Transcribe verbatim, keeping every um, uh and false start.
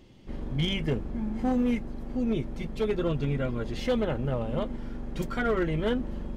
미등, 음. 후미, 후미 뒤쪽에 들어온 등이라고 하죠. 시험에는 안 나와요. 두 칸을 올리면